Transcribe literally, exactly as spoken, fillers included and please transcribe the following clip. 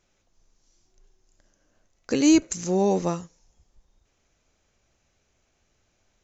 клип вова